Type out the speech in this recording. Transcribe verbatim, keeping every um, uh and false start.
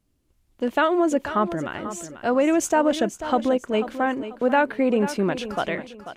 The fountain was a compromise, a way to establish a public lakefront without creating too much clutter.